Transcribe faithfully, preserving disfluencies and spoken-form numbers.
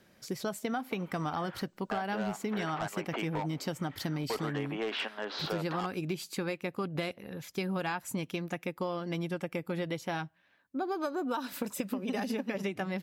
Slyšela s těma finkama, ale předpokládám, že jsi měla asi taky hodně čas na přemýšlení. Protože ono, i když člověk jako jde v těch horách s někým, tak jako není to tak jako, že jdeš a blablabla, furt si povídáš, že každý tam je